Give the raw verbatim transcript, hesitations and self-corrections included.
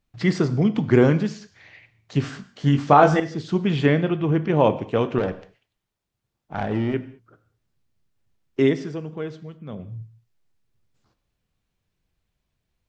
artistas muito grandes que, que fazem esse subgênero do hip hop, que é o trap. Aí, esses eu não conheço muito, não.